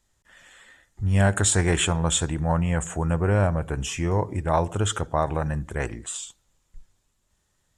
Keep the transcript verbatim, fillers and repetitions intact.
N'hi ha que segueixen la cerimònia fúnebre amb atenció i d'altres que parlen entre ells.